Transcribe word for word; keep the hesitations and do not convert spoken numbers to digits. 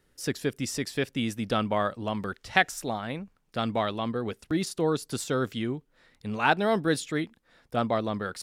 six fifty, six fifty is the Dunbar Lumber text line. Dunbar Lumber with three stores to serve you in Ladner on Bridge Street, Dunbar Lumber